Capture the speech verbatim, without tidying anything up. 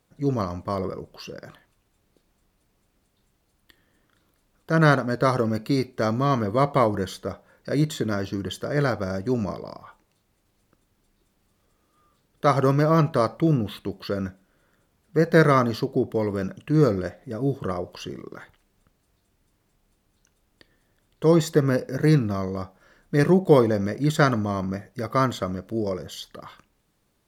Jumalan palvelukseen. Tänään me tahdomme kiittää maamme vapaudesta ja itsenäisyydestä elävää Jumalaa. Tahdomme antaa tunnustuksen veteraanisukupolven työlle ja uhrauksille. Toistemme rinnalla me rukoilemme isänmaamme ja kansamme puolesta.